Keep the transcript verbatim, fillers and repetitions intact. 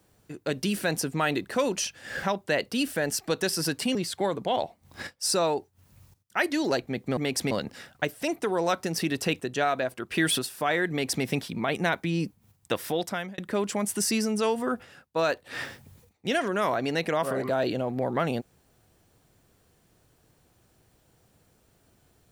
a defensive-minded coach help that defense, but this is a team that score the ball. So I do like McMillan. I think the reluctancy to take the job after Pierce was fired makes me think he might not be the full-time head coach once the season's over, but you never know. I mean, they could offer right. the guy, you know, more money.